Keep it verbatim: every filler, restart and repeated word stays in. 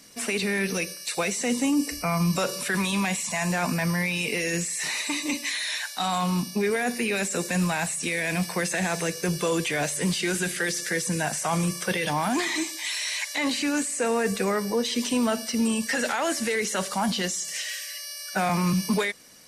Played her like twice, I think. Um, but for me, my standout memory is um, we were at the U S Open last year, and of course I had like the bow dress, and she was the first person that saw me put it on. And she was so adorable. She came up to me because I was very self-conscious um, wearing